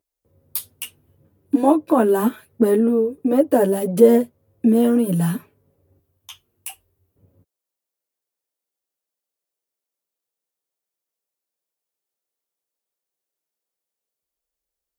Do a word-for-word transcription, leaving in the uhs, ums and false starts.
Mọ́kànlá pẹ̀lú mẹ́tàlá jẹ́ mẹ́rìnlá.